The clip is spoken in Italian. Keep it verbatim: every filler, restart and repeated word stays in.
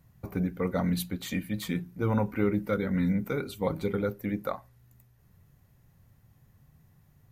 di programmi specifici devono prioritariamente svolgere le attività.